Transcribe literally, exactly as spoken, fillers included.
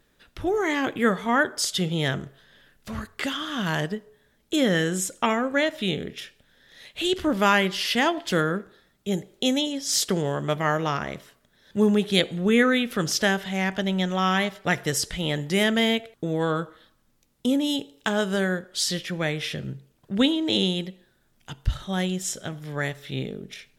Pour out your hearts to him, for God is our refuge. He provides shelter in any storm of our life. When we get weary from stuff happening in life, like this pandemic or any other situation, we need a place of refuge.